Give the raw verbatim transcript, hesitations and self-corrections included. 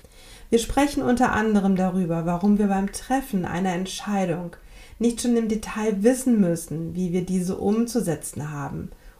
Wir sprechen unter anderem darüber, warum wir beim Treffen einer Entscheidung nicht schon im Detail wissen müssen, wie wir diese umzusetzen haben